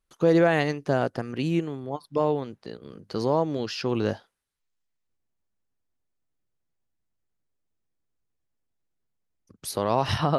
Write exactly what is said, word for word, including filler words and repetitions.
التقوية دي بقى يعني انت تمرين ومواظبة وانتظام والشغل ده. بصراحة